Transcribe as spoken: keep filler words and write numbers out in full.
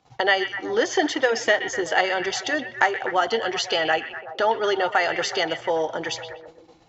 And I listened to those sentences. I understood, I, well, I didn't understand. I don't really know if I understand the full under,